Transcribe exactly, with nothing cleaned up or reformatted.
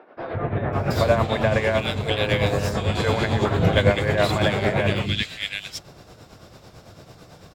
Las paradas muy largas, muy largas, entre una y la carrera, mala en general.